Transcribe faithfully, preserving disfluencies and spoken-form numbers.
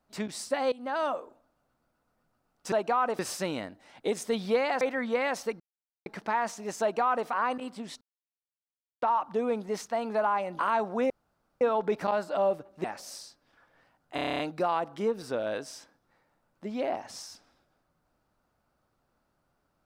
to say no. To say, God, if it's sin. It's the yes, greater yes, that the capacity to say, God, if I need to stop doing this thing that I enjoy, I will because of this. And God gives us the yes.